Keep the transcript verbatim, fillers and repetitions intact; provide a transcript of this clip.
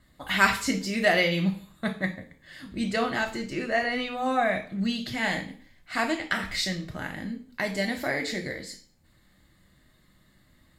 have to do that anymore. We don't have to do that anymore. We can have an action plan, identify our triggers,